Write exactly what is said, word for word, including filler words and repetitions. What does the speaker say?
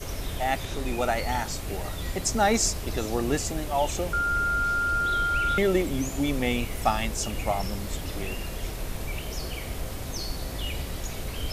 actually what I asked for. It's nice because we're listening also. Clearly, we may find some problems with